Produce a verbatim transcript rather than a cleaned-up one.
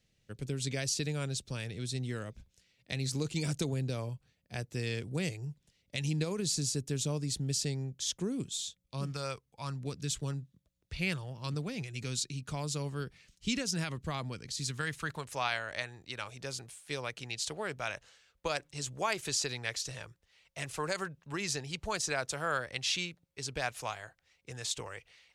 but there was a guy sitting on his plane. It was in Europe, and he's looking out the window at the wing, and he notices that there's all these missing screws on the on what this one panel on the wing. And he goes, he calls over. He doesn't have a problem with it because he's a very frequent flyer, and you know he doesn't feel like he needs to worry about it. But his wife is sitting next to him, and for whatever reason, he points it out to her, and she is a bad flyer in this story.